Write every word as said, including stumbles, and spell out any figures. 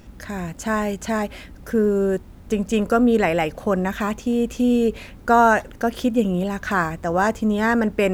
ค่ะใช่ๆคือจริงๆก็มีหลายๆคนนะคะที่ที่ก็ก็คิดอย่างงี้แหละค่ะแต่ว่าทีเนี้ยมันเป็น